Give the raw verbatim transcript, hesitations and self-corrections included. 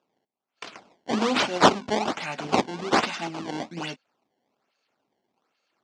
And also, in both caddies, they used to hang in the net near